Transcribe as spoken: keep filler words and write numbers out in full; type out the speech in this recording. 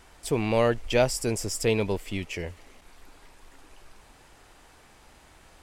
to a more just and sustainable future.